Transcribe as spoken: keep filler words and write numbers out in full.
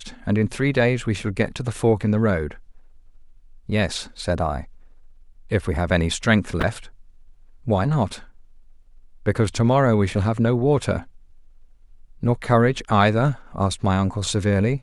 and in three days we shall get to the fork in the road." "Yes," said I, "if we have any strength left." "Why not?" "Because tomorrow we shall have no water." "Nor courage either?" asked my uncle severely.